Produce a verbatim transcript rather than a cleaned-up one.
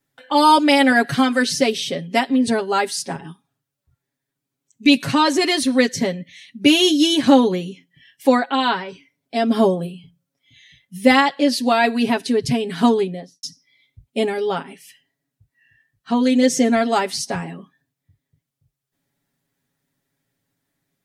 all manner of conversation. That means our lifestyle. Because it is written, be ye holy, for I am holy. That is why we have to attain holiness in our life. Holiness in our lifestyle.